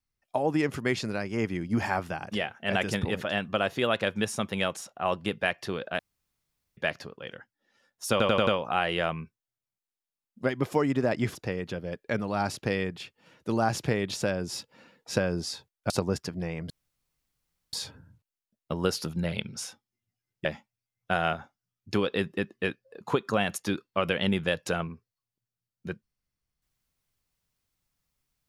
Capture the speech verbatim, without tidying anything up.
all the information that I gave you, you have that. Yeah, and I can, point. if and but I feel like I've missed something else. I'll get back to it. I, back to it later. So, so, so I um. Right before you do that, youth page of it, and the last page, the last page says says that's a list of names. A list of names. Okay. Uh, do it. It. It. it quick glance. Do are there any that um.